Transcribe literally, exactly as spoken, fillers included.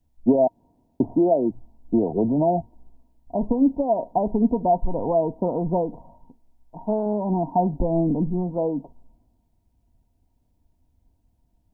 Yeah. Is she like the original? I think that I think that that's what it was. So it was like her and her husband, and he was like